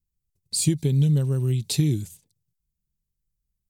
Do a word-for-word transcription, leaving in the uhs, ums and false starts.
Supernumerary tooth.